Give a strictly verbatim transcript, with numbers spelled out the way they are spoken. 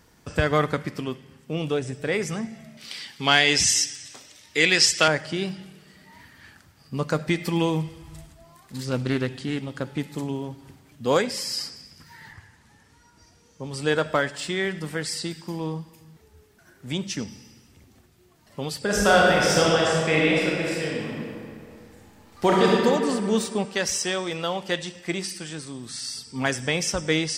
Até agora o capítulo um, dois e três, né? Mas ele está aqui no capítulo, vamos abrir aqui no capítulo dois. Vamos ler a partir do versículo vinte e um. Vamos prestar atenção na experiência desse irmão. Porque todos buscam o que é seu e não o que é de Cristo Jesus, mas bem sabeis